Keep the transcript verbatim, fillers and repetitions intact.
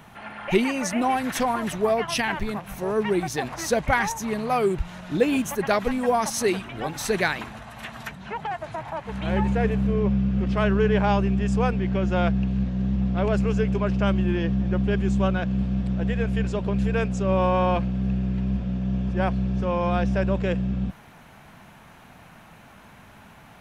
He is nine times world champion for a reason. Sebastian Loeb leads the W R C once again. I decided to, to try really hard in this one because uh, I was losing too much time in the, in the previous one. I, I didn't feel so confident, so yeah, so I said, okay,